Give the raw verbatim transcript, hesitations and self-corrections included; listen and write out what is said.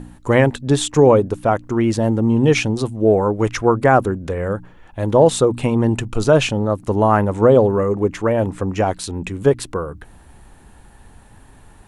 Grant destroyed the factories and the munitions of war which were gathered there, and also came into possession of the line of railroad which ran from Jackson to Vicksburg.